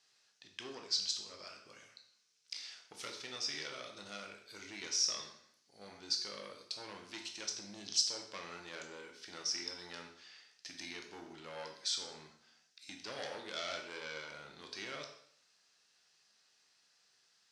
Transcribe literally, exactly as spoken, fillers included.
Det är då liksom det stora värdet börjar. Och för att finansiera den här resan, om vi ska ta de viktigaste milstolparna när det gäller finansieringen till det bolag som idag är noterat